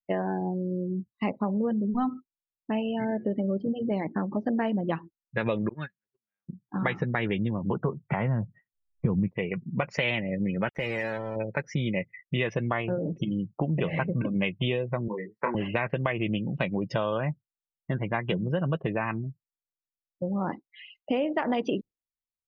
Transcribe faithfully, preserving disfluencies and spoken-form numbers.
ờ, Hải Phòng luôn đúng không? Bay ờ, từ thành phố Hồ Chí Minh về Hải Phòng có sân bay mà nhỉ? Dạ vâng đúng rồi, Ờ, bay sân bay về nhưng mà mỗi tội cái là kiểu mình phải bắt xe này, mình phải bắt xe ờ, taxi này đi ra sân bay ừ. thì cũng kiểu tắc đường này kia, xong rồi xong rồi ra sân bay thì mình cũng phải ngồi chờ ấy, nên thành ra kiểu cũng rất là mất thời gian ấy. Đúng rồi. Thế dạo này chị